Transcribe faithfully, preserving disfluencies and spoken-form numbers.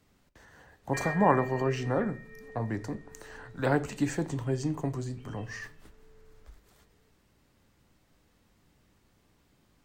Contrairement à leur original, en béton, la réplique est faite d'une résine composite blanche.